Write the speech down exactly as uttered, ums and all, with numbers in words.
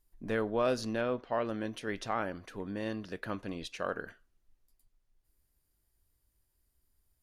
There was no parliamentary time to amend the company's charter.